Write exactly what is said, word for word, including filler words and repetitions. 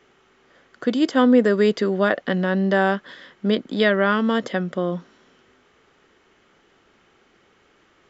Could YOU Tell Me The Way to Wat Ananda Metyarama Temple